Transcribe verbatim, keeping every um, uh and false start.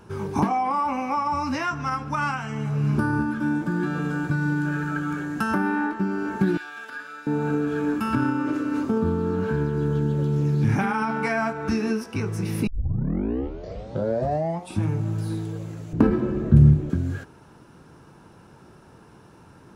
Oh, there's my wine. I got this guilty feeling. Oh, chance.